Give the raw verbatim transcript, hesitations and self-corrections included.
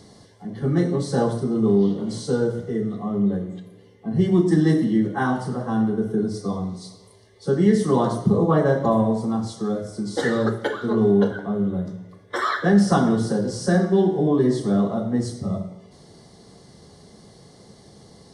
and commit yourselves to the Lord and serve him only, and he will deliver you out of the hand of the Philistines. So the Israelites put away their Baals and Ashtoreths and served the Lord only. Then Samuel said, assemble all Israel at Mizpah,